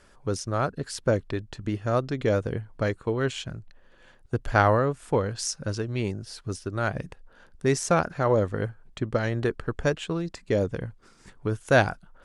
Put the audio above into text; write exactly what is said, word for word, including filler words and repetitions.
was not expected to be held together by coercion. The power of force as a means was denied. They sought, however, to bind it perpetually together with that